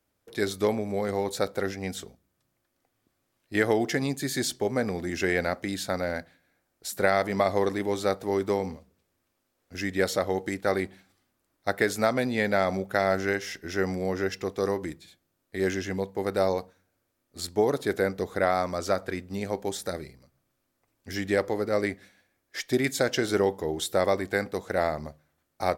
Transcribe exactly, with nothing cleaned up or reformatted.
z domu môjho otca tržnicu. Jeho učeníci si spomenuli, že je napísané: Strávi ma horlivosť za tvoj dom. Židia sa ho opýtali: Aké znamenie nám ukážeš, že môžeš toto robiť? Ježiš im odpovedal: Zborte tento chrám a za tri dní ho postavím. Židia povedali: štyridsaťšesť rokov stavali tento chrám a